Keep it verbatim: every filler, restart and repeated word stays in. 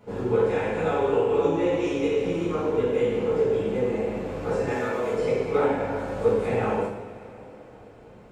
คือหัวใจถ้าเราหลงว่าลูกได้ดีเต็มที่ที่พระองค์จะเป็นก็จะมีแน่ๆเพราะฉะนั้นเราก็ไปเช็คว่าคนไข้เรา